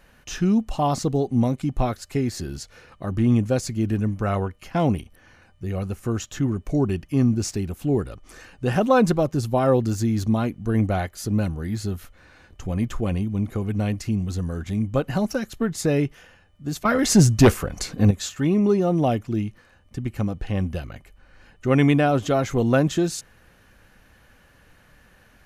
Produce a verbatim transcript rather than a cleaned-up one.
Two possible monkeypox cases are being investigated in Broward County. They are the first two reported in the state of Florida. The headlines about this viral disease might bring back some memories of twenty twenty when covid nineteen was emerging, but health experts say this virus is different and extremely unlikely to become a pandemic. Joining me now is Joshua Lentjes.